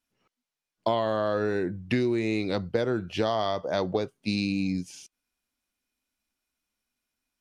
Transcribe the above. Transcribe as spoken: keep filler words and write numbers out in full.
are doing a better job at what these